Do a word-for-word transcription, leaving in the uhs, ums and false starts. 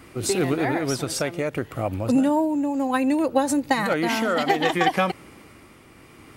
It was, it, it was a psychiatric problem, wasn't it? No, no, no. I knew it wasn't that. Are you uh, sure? I mean, if you'd come.